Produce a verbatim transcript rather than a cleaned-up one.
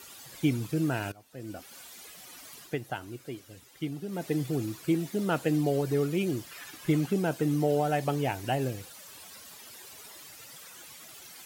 พิมพ์ขึ้นมาแล้วเป็นแบบเป็นสามมิติเลยพิมพ์ขึ้นมาเป็นหุ่นพิมพ์ขึ้นมาเป็นโมเดลลิ่งพิมพ์ขึ้นมาเป็นโมอะไรบางอย่างได้เลย